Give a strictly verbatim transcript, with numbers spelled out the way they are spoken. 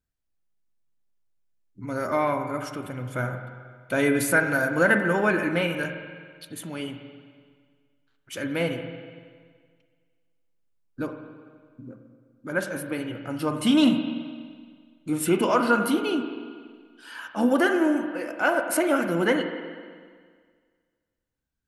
ما اه ما جربش توتنهام فعلا. طيب استنى، المدرب اللي هو الالماني ده اسمه ايه؟ مش الماني. لا، بلاش اسباني، ارجنتيني. جنسيته ارجنتيني. هو ده الم... آه ثانيه واحده، هو ده ال-